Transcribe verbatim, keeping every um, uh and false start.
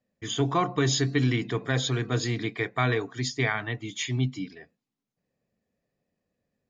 Il suo corpo è seppellito presso le basiliche paleocristiane di Cimitile.